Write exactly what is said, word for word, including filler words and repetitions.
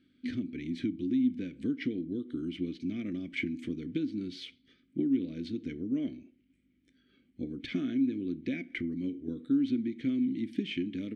Companies who believed that virtual workers was not an option for their business will realize that they were wrong. Over time, they will adapt to remote workers and become efficient out of